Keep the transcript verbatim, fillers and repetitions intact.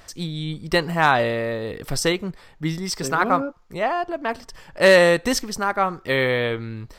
I, i den her øh, Forsaken, vi lige skal snakke om. Ja, det er lidt mærkeligt. øh, Det skal vi snakke om. øh,